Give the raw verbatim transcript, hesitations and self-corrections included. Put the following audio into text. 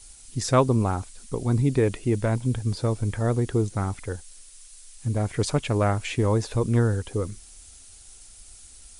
He seldom laughed, but when he did, he abandoned himself entirely to his laughter, and after such a laugh she always felt nearer to him.